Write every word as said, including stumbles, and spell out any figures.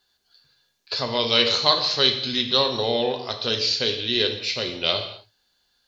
Cafodd ei chorff ei gludo nôl at ei theulu yn Tsieina.